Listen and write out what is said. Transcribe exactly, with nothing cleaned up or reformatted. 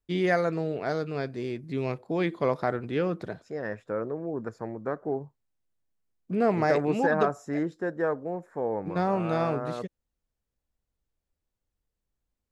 E ela não, ela não é de, de uma cor e colocaram de outra? Sim, a história não muda, só muda a cor. Não, Então mas você é muda. racista de alguma forma. Não, não, Ah, deixa.